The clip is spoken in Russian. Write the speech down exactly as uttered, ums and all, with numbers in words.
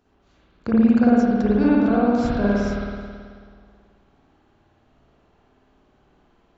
Камикадзе тэ вэ Бравл Старс.